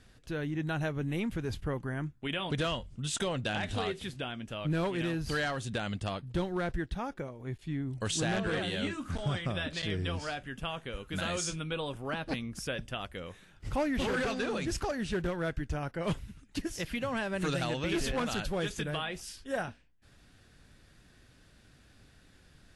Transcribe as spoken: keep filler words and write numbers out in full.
Uh, you did not have a name for this program. We don't. We don't. We're just going Diamond Actually, Talk. Actually, it's just Diamond Talk. No, it know? is. Three hours of Diamond Talk. Don't Wrap Your Taco if you Or Sad remember. Radio. You coined oh, that name, geez. Don't Wrap Your Taco, because nice. I was in the middle of wrapping said taco. Call your what show. What are y'all doing? Just call your show Don't Wrap Your Taco. just If you don't have anything for the hell of it, just once or twice Just today. Advice. Yeah.